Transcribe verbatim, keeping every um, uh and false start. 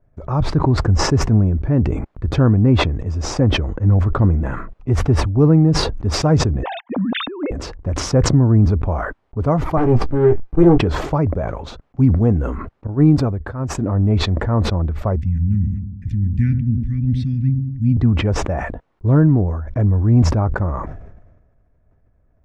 The obstacles consistently impending, determination is essential in overcoming them. It's this willingness, decisiveness, that sets Marines apart. With our fighting spirit, we don't just fight battles, we win them. Marines are the constant our nation counts on to fight the unknown. And through adaptable problem solving, we do just that. Learn more at marines dot com.